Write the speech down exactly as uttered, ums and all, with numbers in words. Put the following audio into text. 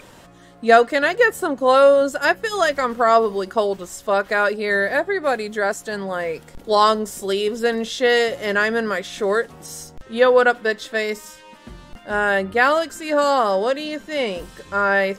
Yo, can I get some clothes? I feel like I'm probably cold as fuck out here. Everybody dressed in like long sleeves and shit, and I'm in my shorts. Yo, what up, bitch face? Uh, Galaxy Hall, what do you think? I